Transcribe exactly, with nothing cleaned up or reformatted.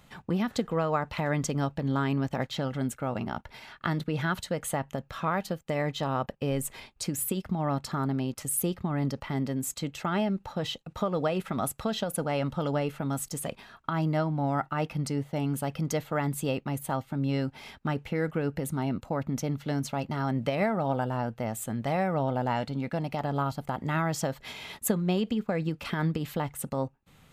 We have to grow our parenting up in line with our children's growing up. And we have to accept that part of their job is to seek more autonomy, to seek more independence, to try and push, pull away from us, push us away and pull away from us to say, I know more, I can do things, I can differentiate myself from you. My peer group is my important influence right now, and they're all allowed this and they're all allowed, and you're going to get a lot of that narrative. So maybe where you can be flexible,